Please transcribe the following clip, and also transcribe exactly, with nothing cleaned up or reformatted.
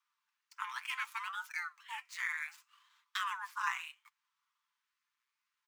I'm looking at some of those old pictures, and I was like,